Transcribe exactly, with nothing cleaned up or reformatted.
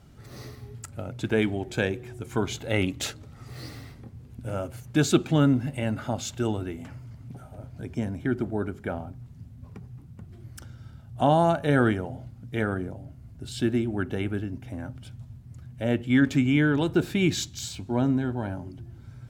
Uh, today we'll take the first eight. Uh, discipline and hostility. Uh, again, hear the word of God. Ah, Ariel, Ariel, the city where David encamped. Add year to year, let the feasts run their round.